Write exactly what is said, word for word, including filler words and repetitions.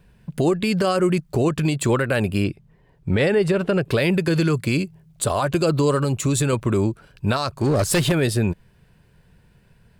పోటీదారుడి కోటుని చూడటానికి మేనేజర్ తన క్లయింట్ గదిలోకి చాటుగా దూరడం చూసినప్పుడు నాకు అసహ్యమేసింది.